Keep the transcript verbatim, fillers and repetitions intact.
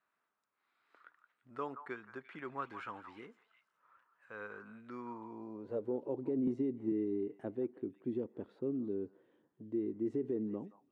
Donc, depuis le mois de janvier, euh, nous avons organisé des, avec plusieurs personnes des, des événements